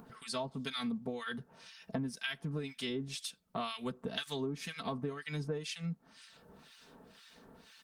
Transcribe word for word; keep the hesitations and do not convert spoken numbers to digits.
who's also been on the board and is actively engaged uh, with the evolution of the organization.